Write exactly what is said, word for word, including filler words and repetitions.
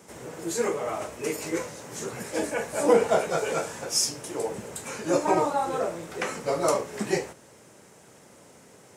後ろからね、決めよう。蜃気楼みたいな。ダメだ、ね。